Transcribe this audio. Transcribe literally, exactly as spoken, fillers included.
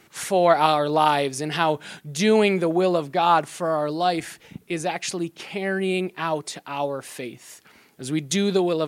for our lives, and how doing the will of God for our life is actually carrying out our faith. As we do the will of